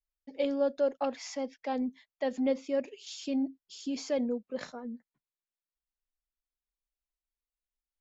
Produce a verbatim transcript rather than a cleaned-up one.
aelod o'r orsedd gan ddefnyddio'r llysenw Brychan.